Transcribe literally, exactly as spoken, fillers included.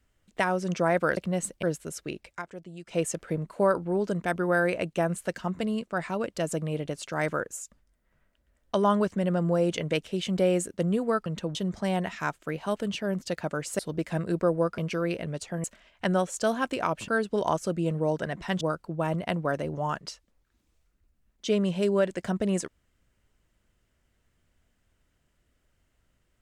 thousand drivers this week after the U K Supreme Court ruled in February against the company for how it designated its drivers. Along with minimum wage and vacation days, the new work and tuition plan have free health insurance to cover sick will become Uber work injury and maternity, and they'll still have the option. Will also be enrolled in a pension work when and where they want. Jamie Haywood, the company's